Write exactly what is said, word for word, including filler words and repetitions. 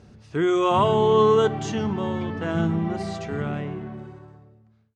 Through all the tumult and the strife,